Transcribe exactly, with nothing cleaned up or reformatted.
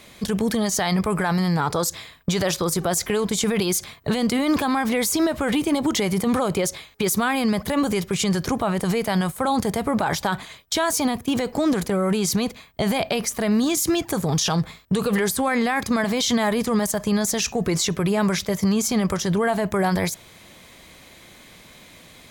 kontributin e saj në programin e NATO-s. Gjithashtu, sipas kreut të qeverisë, vendi ynë ka marrë vlerësime për rritjen e buxhetit të mbrojtjes, pjesëmarrjen me trembëdhjetë përqind të trupave të veta në frontet e përbashkëta, qasjen aktive kundër terrorizmit dhe ekstremizmit të dhunshëm. Duke vlerësuar lart marrëveshjen e arritur mes Atinës e Shkupit, Shqipëria mbështet nisjen e procedurave për antarësi